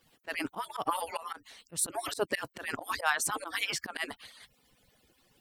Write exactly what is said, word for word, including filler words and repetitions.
teatterin ala-aulaan, jossa nuorisoteatterin ohjaaja Sanna Heiskanen